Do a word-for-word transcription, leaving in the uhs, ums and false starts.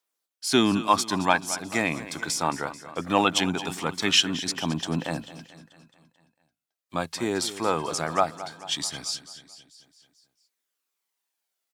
Soon, Austen writes again to Cassandra, acknowledging that the flirtation is coming to an end. "My tears flow as I write," she says.